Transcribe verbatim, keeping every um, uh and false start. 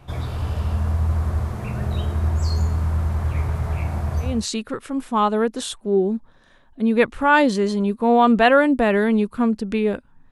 In secret from father at the school, and you get prizes, and you go on better and better, and you come to be a